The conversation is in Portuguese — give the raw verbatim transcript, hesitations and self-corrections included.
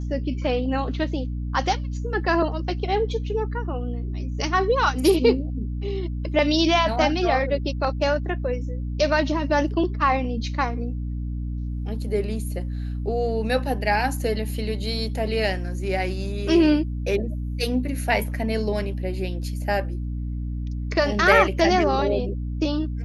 que tem, não, tipo assim, até mais que macarrão, é um tipo de macarrão, né? Mas é ravioli. Pra mim ele é eu até adoro. Melhor do que qualquer outra coisa. Eu gosto de ravioli com carne, de carne. Ai, que delícia. O meu padrasto, ele é filho de italianos, e aí uhum. ele sempre faz cannelloni pra gente, sabe? Can... Ah, cannelloni, sim.